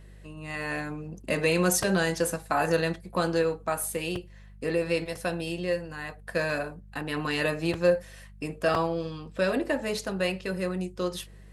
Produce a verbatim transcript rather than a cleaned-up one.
É, é bem emocionante essa fase. Eu lembro que quando eu passei, eu levei minha família. Na época, a minha mãe era viva, então foi a única vez também que eu reuni todos